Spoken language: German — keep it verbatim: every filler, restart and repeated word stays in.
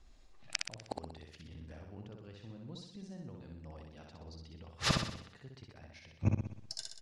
Aufgrund der vielen Werbeunterbrechungen musste die Sendung im neuen Jahrtausend jedoch Kritik einstecken.